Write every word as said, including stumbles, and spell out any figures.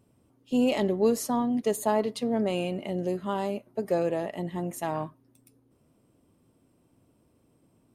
He and Wusong decided to remain in Luhai Pagoda in Hangzhou.